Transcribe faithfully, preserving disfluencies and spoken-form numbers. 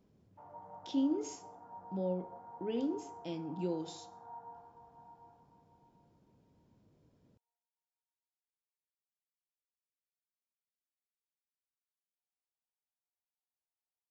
King's, Morries and Yeo's.